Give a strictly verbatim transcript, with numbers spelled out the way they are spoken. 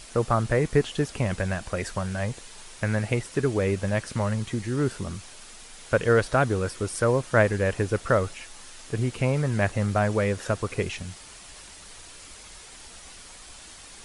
So Pompey pitched his camp in that place one night, and then hasted away the next morning to Jerusalem. But Aristobulus was so affrighted at his approach, that he came and met him by way of supplication.